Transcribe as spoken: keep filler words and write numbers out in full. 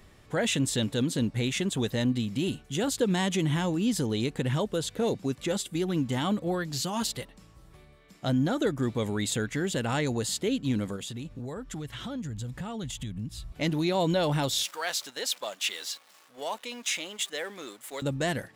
Depression symptoms in patients with M D D. Just imagine how easily it could help us cope with just feeling down or exhausted. Another group of researchers at Iowa State University worked with hundreds of college students, and we all know how stressed this bunch is. Walking changed their mood for the better.